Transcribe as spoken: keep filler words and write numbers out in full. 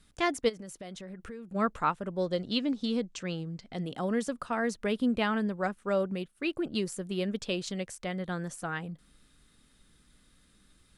Tad's business venture had proved more profitable than even he had dreamed, and the owners of cars breaking down in the rough road made frequent use of the invitation extended on the sign.